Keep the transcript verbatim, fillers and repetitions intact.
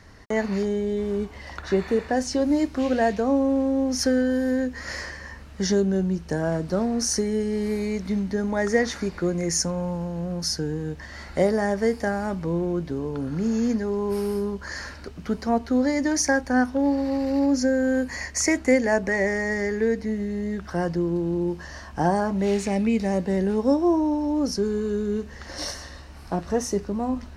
dernier, j'étais passionnée pour la danse. Je me mis à danser, d'une demoiselle je fis connaissance. Elle avait un beau domino, tout entouré de satin rose. C'était la belle du Prado, ah mes amis la belle rose. Après c'est comment ?